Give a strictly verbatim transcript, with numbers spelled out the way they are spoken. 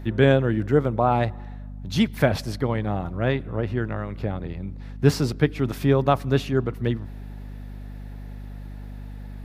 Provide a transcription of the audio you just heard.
You've been or you've driven by, Jeep Fest is going on, right? Right here in our own county. And this is a picture of the field, not from this year, but maybe